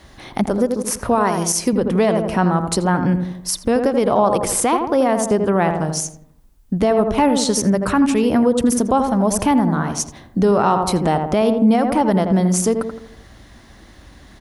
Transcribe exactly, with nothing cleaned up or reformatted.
And the little squires, who would really come up to London, spoke of it all exactly as did the Ratcliffes. There were parishes in the country in which Mister Boffin was canonized, though up to that date no cabinet minister